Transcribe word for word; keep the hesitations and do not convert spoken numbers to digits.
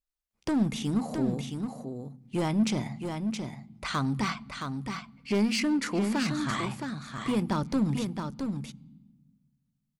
洞庭湖，洞庭湖，元稹，元稹，唐代，唐代，人生除泛海，便到洞庭，便到洞庭。